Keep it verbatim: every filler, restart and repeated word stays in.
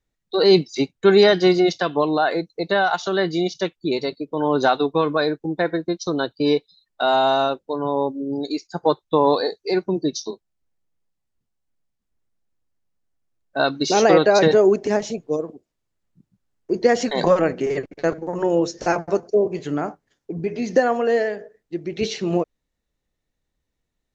তো এই ভিক্টোরিয়া যে জিনিসটা বললা এ- এটা আসলে জিনিসটা কি? এটা কি কোনো জাদুঘর বা এরকম টাইপের কিছু, নাকি আহ কোনো উম, স্থাপত্য এ- এরকম কিছু? আহ, না বিশেষ না, করে এটা হচ্ছে। একটা ঐতিহাসিক ঘর। ঐতিহাসিক হ্যাঁ। ঘর আর কি, এটা কোনো স্থাপত্য কিছু না। ব্রিটিশদের আমলে, যে ব্রিটিশ